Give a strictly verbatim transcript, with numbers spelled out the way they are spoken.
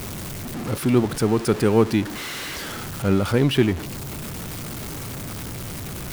אפילו בקצוות קצת אירוטי, על החיים שלי.